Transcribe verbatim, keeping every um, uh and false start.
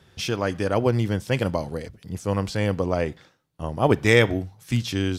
shit like that. I wasn't even thinking about rapping. You feel what I'm saying? But like, um, I would dabble features.